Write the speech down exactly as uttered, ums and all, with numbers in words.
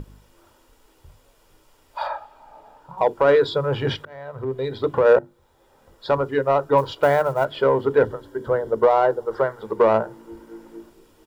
I'll pray as soon as you stand. Who needs the prayer? Some of you are not going to stand, and that shows the difference between the bride and the friends of the bride.